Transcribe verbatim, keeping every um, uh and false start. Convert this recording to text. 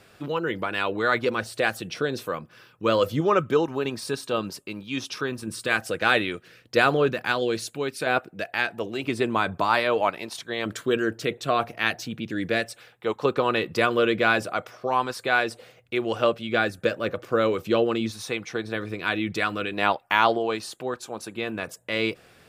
Wondering by now where I get my stats and trends from. Well, if you want to build winning systems and use trends and stats like I do, download the Alloy Sports app. The app, the link is in my bio on Instagram, Twitter, TikTok at T P three bets. Go click on it, download it, guys. I promise, guys, it will help you guys bet like a pro. If y'all want to use the same trends and everything I do, download it now. Alloy Sports, once again, that's A